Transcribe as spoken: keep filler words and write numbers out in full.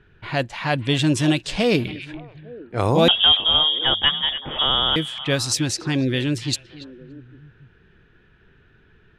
had had visions in a cave. Oh. Well, Joseph Smith's claiming visions. He's